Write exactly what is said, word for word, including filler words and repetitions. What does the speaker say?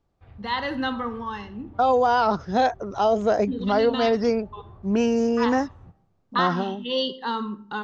That is number one. Oh wow! I was like micromanaging, mean. I, uh-huh. I hate um. Uh,